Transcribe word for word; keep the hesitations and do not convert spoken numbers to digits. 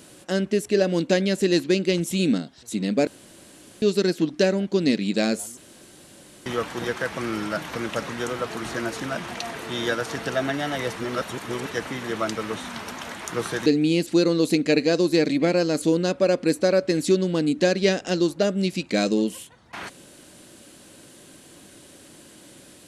antes que la montaña se les venga encima. Sin embargo, ellos resultaron con heridas. Yo acudí acá con, la, con el patrullero de la Policía Nacional y a las siete de la mañana ya están aquí llevando los... Los del M I E S fueron los encargados de arribar a la zona para prestar atención humanitaria a los damnificados.